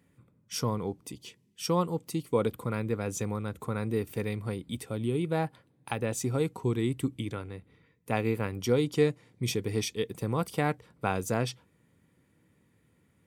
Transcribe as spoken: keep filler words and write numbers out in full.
شوان اپتیک. شوان اپتیک وارد کننده و ضمانت کننده فریم های ایتالیایی و عدسی های کره‌ای تو ایرانه. دقیقاً جایی که میشه بهش اعتماد کرد و ازش